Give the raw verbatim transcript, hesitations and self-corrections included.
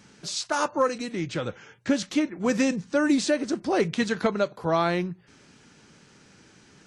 Stop running into each other. Because kid, within thirty seconds of playing, kids are coming up crying.